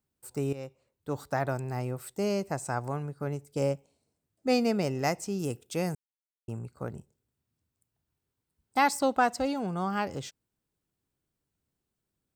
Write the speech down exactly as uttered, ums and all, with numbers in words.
گفته دختران نیفته تصور میکنید که بین ملتی یک جنس میکنید. در صحبت‌های اونا هر اشاره